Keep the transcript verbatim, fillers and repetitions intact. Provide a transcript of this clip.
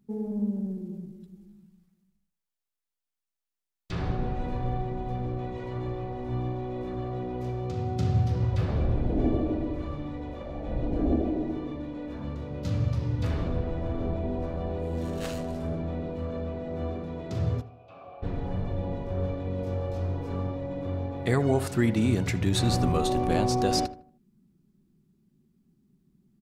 Airwolf three D introduces the most advanced desktop.